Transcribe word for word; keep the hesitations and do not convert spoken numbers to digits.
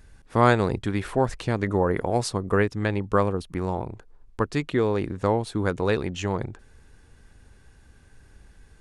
Finally, to the fourth category also a great many brothers belonged, particularly those who had lately joined.